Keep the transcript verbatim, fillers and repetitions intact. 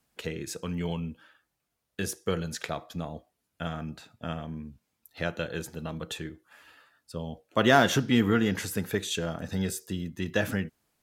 case. Union is Berlin's club now, and um, Hertha is the number two. So, but yeah, it should be a really interesting fixture. I think it's the the definitely